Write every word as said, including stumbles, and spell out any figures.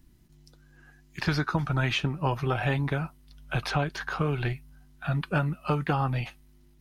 It is a combination of Lehenga, a tight choli and an odhani.